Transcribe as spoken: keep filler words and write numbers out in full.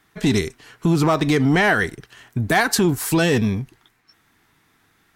deputy who's about to get married. That's who Flynn